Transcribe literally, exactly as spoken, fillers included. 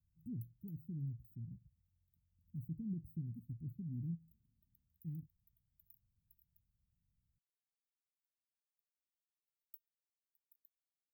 può, può essere un'opzione. La seconda opzione che si può seguire è